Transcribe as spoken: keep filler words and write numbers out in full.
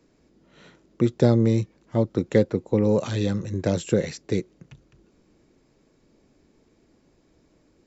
please tell me how to get to Kolam Ayer Industrial Estate